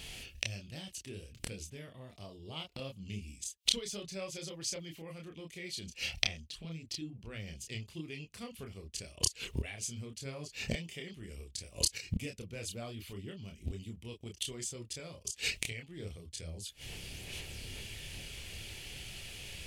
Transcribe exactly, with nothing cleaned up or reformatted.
And that's good, because there are a lot of me's. Choice Hotels has over seventy-four hundred locations and twenty-two brands, including Comfort Hotels, Radisson Hotels, and Cambria Hotels. Get the best value for your money when you book with Choice Hotels. Cambria Hotels.